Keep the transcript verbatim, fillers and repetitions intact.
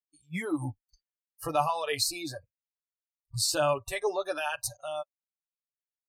you for the holiday season. So take a look at that. Uh,